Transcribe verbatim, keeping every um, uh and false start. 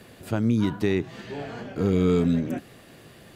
La famille était euh,